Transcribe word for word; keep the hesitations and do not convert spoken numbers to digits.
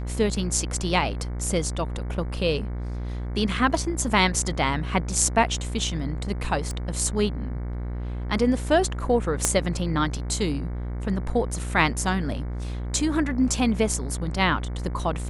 thirteen sixty-eight, says Doctor Cloquet, the inhabitants of Amsterdam had dispatched fishermen to the coast of Sweden, and in the first quarter of seventeen ninety-two, from the ports of France only, two hundred ten vessels went out to the cod